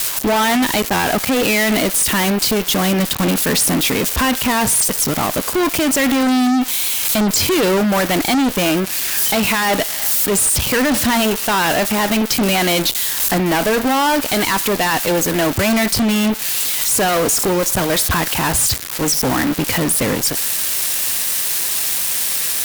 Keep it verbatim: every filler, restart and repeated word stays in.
One, I thought, okay, Erin, it's time to join the twenty-first century of podcasts. It's what all the cool kids are doing. And two, more than anything, I had this terrifying thought of having to manage another blog, and after that, it was a no-brainer to me. So School of Sellers podcast was born because there is a